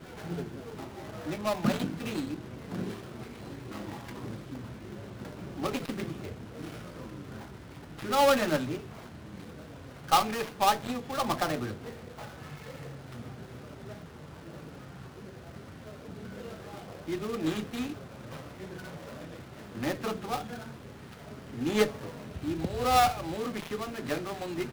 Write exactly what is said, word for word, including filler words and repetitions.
ನಿಮ್ಮ ಮೈತ್ರಿ ಒಗಿಸಿ ಬಿಟ್ಟಿದೆ. ಚುನಾವಣೆಯಲ್ಲಿ ಕಾಂಗ್ರೆಸ್ ಪಾರ್ಟಿಯೂ ಕೂಡ ಮಕಡೆ ಬೀಳುತ್ತೆ. ಇದು ನೀತಿ, ನೇತೃತ್ವ, ನಿಯತ್ತು, ಈ ಮೂರ ಮೂರು ವಿಷಯವನ್ನು ಜನರ ಮುಂದೆ